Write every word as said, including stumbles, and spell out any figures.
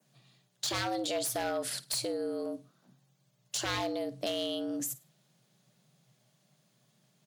challenge yourself to try new things,